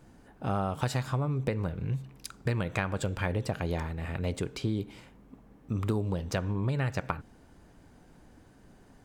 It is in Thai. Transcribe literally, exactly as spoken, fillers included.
เอ่อเขาใช้คำว่ามันเป็นเหมือนเป็นเหมือนการผจญภัยด้วยจักรยานนะฮะในจุดที่ดูเหมือนจะไม่น่าจะปั่น